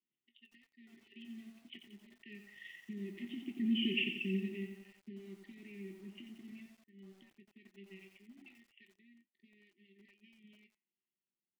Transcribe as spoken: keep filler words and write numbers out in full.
Statistica mi cieca, care consideră toate țările de regiune, observând că la ei